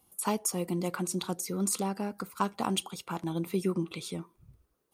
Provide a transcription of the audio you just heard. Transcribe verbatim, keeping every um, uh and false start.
Zeitzeugin der Konzentrationslager, gefragte Ansprechpartnerin für Jugendliche.